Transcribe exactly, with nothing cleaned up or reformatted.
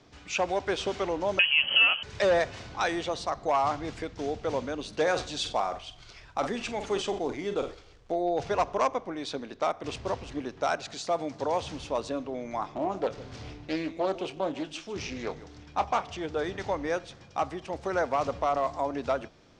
chamou a pessoa pelo nome. É, aí já sacou a arma e efetuou pelo menos dez disparos. A vítima foi socorrida por, pela própria polícia militar, pelos próprios militares que estavam próximos fazendo uma ronda enquanto os bandidos fugiam. A partir daí, Nicomedes, a vítima foi levada para a unidade